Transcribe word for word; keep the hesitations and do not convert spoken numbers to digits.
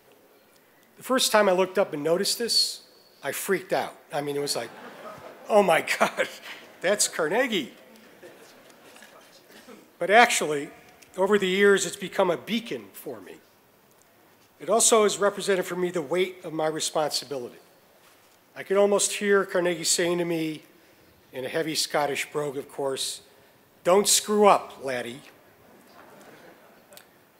The first time I looked up and noticed this, I freaked out. I mean, it was like, oh my God, that's Carnegie. But actually, over the years, it's become a beacon for me. It also has represented for me the weight of my responsibility. I could almost hear Carnegie saying to me, in a heavy Scottish brogue, of course, "Don't screw up, laddie."